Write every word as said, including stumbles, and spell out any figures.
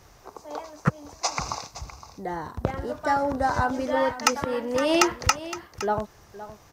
Saya screenshot. Dah, kita udah ambil loot di sini. Long long